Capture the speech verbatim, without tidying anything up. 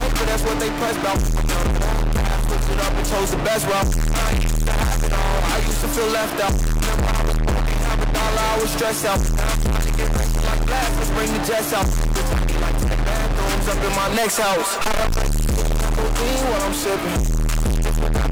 but that's what they press about. Push it up and chose the best route. I used to have it all, I used to feel left out. Remember I was broken, have a dollar, I was stressed out. Now I'm trying to get rich like glass, let's bring the jets out. Bitch, I be like ten bathrooms up in my next house. What I'm sipping.